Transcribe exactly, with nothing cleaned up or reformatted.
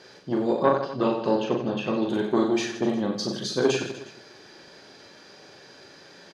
Его акт дал толчок началу далеко идущих перемен, сотрясающих